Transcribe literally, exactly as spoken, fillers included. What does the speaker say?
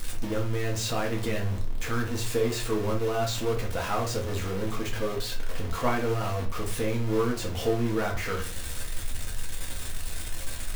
The young man sighed again, turned his face for one last look at the house of his relinquished host, and cried aloud profane words of holy rapture.